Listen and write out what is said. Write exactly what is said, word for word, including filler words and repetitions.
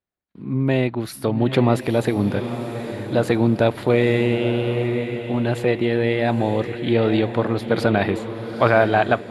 Me gustó mucho más que la segunda. La segunda fue una serie de amor y odio por los personajes. O sea, la, la